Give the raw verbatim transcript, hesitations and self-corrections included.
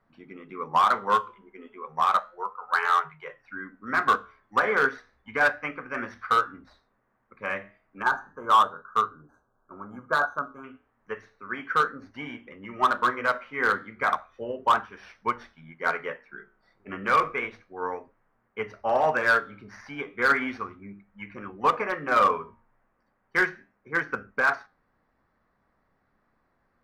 You're going to do a lot of work, and you're going to do a lot of work around to get through. Remember, layers, you got to think of them as curtains, okay? And that's what they are, they're curtains. And when you've got something that's three curtains deep and you want to bring it up here, you've got a whole bunch of schwutzki you got to get through. In a node-based world, it's all there. You can see it very easily. You, you can look at a node. Here's, here's the best